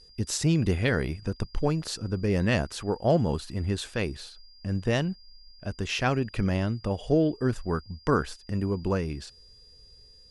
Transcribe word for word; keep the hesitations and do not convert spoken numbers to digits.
It seemed to Harry that the points of the bayonets were almost in his face, and then, at the shouted command, the whole earthwork burst into a blaze.